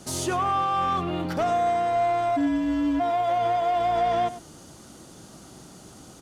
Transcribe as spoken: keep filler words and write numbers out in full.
胸口。